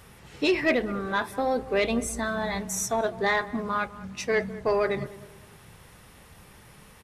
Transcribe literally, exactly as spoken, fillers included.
He heard a muffled, grating sound and saw the black marked church board in